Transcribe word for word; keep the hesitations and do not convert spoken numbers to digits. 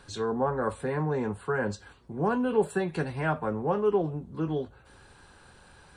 or among our family and friends, one little thing can happen, one little little